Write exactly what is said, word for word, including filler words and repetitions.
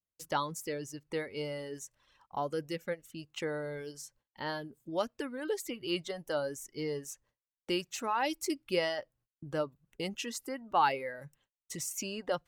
downstairs if there is, all the different features. And what the real estate agent does is they try to get the interested buyer to see the